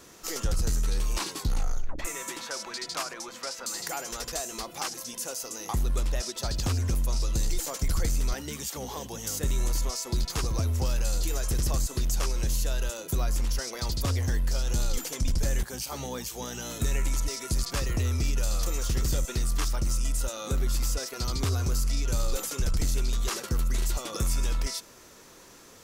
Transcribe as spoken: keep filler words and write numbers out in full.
Kendra has a good hand. Pin that bitch up with it, thought it was wrestling. Got in my pad and my pockets be tussling. I flip a bad bitch, I turn to the fumbling. He talking crazy, my niggas gon' humble him. Said he want smart, so we pull up like what up. He like to talk, so we told him to shut up. Feel like some drink while I'm fucking her cut up. You can't be better, cause I'm always one up. None of these niggas is better than me though. Pulling strings up in this bitch like it's Ito. Love it, she sucking on me like mosquito. Latina bitch in me, yeah, like a burrito. Latina bitch